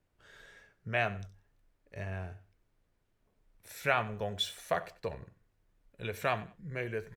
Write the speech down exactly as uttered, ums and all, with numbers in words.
Men eh, framgångsfaktorn eller fram, möjlighet